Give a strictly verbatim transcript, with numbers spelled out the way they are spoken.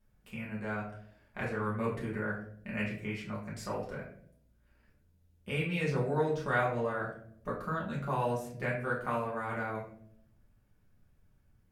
Canada as a remote tutor and educational consultant. Amy is a world traveler, but currently calls Denver, Colorado